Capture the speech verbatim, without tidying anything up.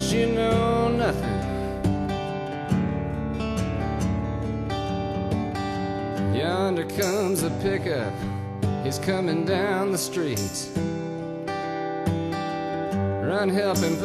You know nothing. Yonder comes a pickup, he's coming down the street. Run, help him.